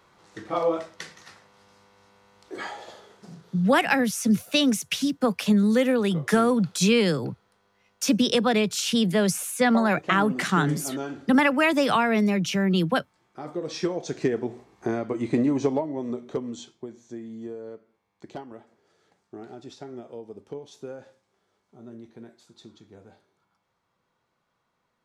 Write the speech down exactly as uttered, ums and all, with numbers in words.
The power. What are some things people can literally go do to be able to achieve those similar outcomes, no matter where they are in their journey? What? I've got a shorter cable, uh, but you can use a long one that comes with the uh, the camera. Right, I just hang that over the post there, and then you connect the two together.